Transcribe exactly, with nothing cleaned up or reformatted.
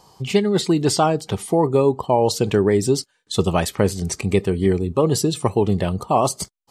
generously decides to forego call center raises so the vice presidents can get their yearly bonuses for holding down costs,